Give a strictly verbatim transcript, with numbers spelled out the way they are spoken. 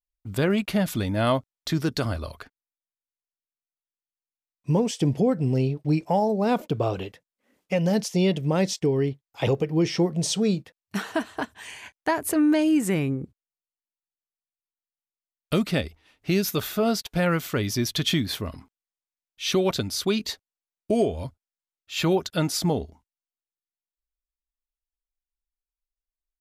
Very carefully now to the dialogue. Most importantly, we all laughed about it. And that's the end of my story. I hope it was short and sweet. That's amazing. Okay, here's the first pair of phrases to choose from. Short and sweet or short and small.